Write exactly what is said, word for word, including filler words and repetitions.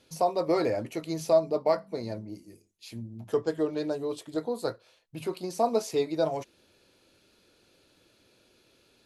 İnsan da böyle yani. Birçok insan da bakmayın yani, bir şimdi bu köpek örneğinden yola çıkacak olursak birçok insan da sevgiden hoş